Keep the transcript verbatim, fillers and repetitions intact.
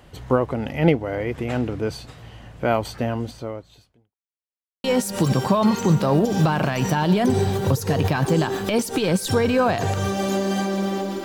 It's broken anyway at the end of this valve stem, so it's just sps punto com punto u barra Italian o scaricate la S B S Radio app.